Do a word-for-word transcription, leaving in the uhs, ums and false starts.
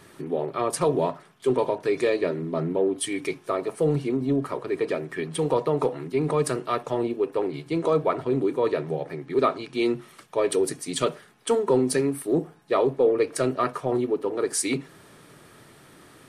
王亞秋話：中國各地嘅人民冒住極大嘅風險，要求佢哋嘅人權。中國當局唔應該鎮壓抗議活動，而應該允許每個人和平表達意見。該組織指出，中共政府有暴力鎮壓抗議活動嘅歷史。